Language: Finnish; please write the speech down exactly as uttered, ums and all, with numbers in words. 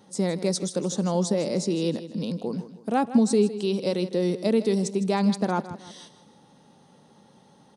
Siinä keskustelussa nousee esiin niin kuin rap-musiikki, erity, erityisesti gangsterrap.